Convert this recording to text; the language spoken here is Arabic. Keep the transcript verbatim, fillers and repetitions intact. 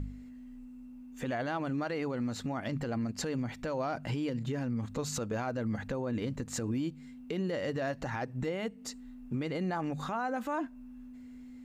في الإعلام المرئي والمسموع أنت لما تسوي محتوى هي الجهة المختصة بهذا المحتوى اللي أنت تسويه، إلا إذا تحديت من إنها مخالفة